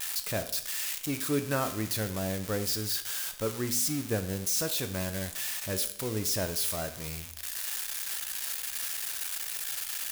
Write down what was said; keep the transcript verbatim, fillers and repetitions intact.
kept. He could not return my embraces, but received them in such a manner as fully satisfied me.